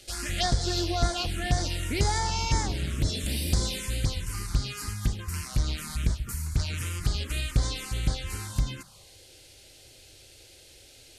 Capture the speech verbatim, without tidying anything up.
Every word I pray, yeah.